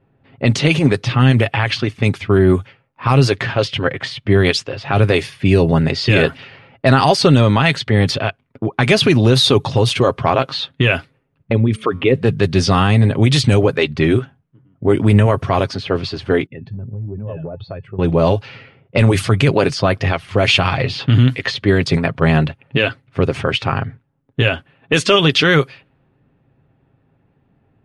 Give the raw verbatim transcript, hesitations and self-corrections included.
and taking the time to actually think through, how does a customer experience this? How do they feel when they see yeah. it? And I also know in my experience, I, I guess we live so close to our products. Yeah. And we forget that the design, and we just know what they do. We, we know our products and services very intimately. We know yeah. our websites really well. And we forget what it's like to have fresh eyes mm-hmm. experiencing that brand yeah. for the first time. Yeah, it's totally true.